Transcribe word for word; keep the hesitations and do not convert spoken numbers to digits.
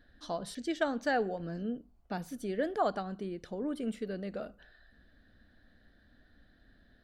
好，实际上在我们把自己扔到当地投入进去的那个